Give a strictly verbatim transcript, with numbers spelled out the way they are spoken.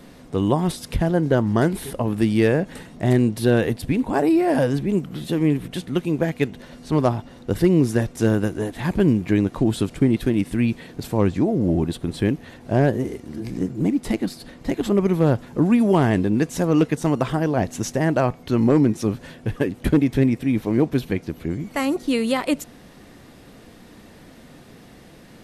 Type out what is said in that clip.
the last calendar month of the year, and uh, it's been quite a year. There's been, I mean, just looking back at some of the the things that uh, that, that happened during the course of twenty twenty-three, as far as your ward is concerned, uh, maybe take us take us on a bit of a, a rewind, and let's have a look at some of the highlights, the standout uh, moments of twenty twenty-three from your perspective, Privy. Thank you. Yeah, it's